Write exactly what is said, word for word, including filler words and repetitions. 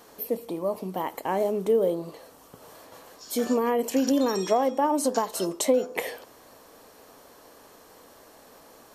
fifty, welcome back. I am doing Super Mario three D Land Dry Bowser Battle. Take